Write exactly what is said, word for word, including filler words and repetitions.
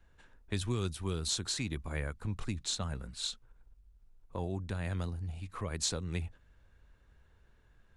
His words were succeeded by a complete silence. "Oh, Diamelen," he cried suddenly,